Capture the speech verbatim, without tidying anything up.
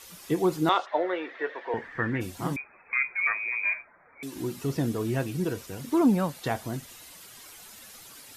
It was not only difficult for me. Huh? 조쌤도 이해하기 힘들었어요? 그럼요. Jacqueline?